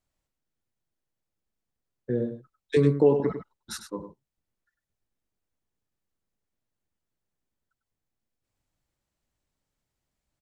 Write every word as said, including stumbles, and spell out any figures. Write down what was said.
えー、健康ってことですか？